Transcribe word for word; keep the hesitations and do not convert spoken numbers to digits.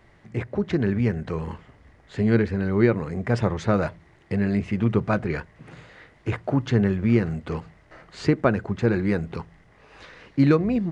Escuchen el viento, señores en el gobierno, en Casa Rosada, en el Instituto Patria. Escuchen el viento, sepan escuchar el viento. Y lo mismo